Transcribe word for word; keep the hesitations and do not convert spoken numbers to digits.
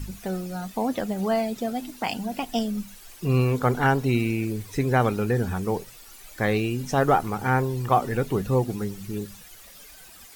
từ phố trở về quê chơi với các bạn, với các em. Ừ, còn An thì sinh ra và lớn lên ở Hà Nội. Cái giai đoạn mà An gọi đấy là tuổi thơ của mình thì